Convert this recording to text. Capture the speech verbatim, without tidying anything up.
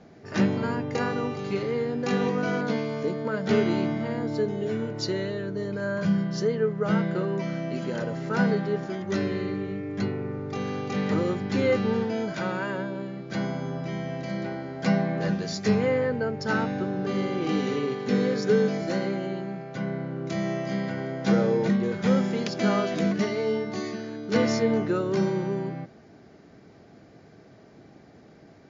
Act like I don't care. Now I think my hoodie has a new tear. Then I say to Rocco, you gotta find a different way of getting high than to stand on top of me. Here's the thing, bro, your hoofies cause me pain. Listen, go.